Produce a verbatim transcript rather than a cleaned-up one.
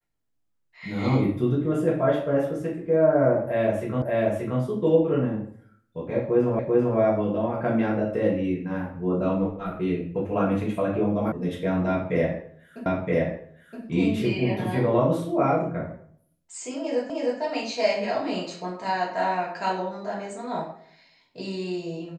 Não, e tudo que você faz parece que você fica, é, se, can- é, se cansa o dobro, né? Qualquer coisa, qualquer coisa, ah, vou dar uma caminhada até ali, né? Vou dar uma, que popularmente a gente fala que vamos dar uma, a gente quer andar a pé, a pé. E, Entendi, tipo, tu fica aham. logo suado, cara. Sim, exa- exatamente, é, realmente, quando tá, tá calor não dá mesmo, não.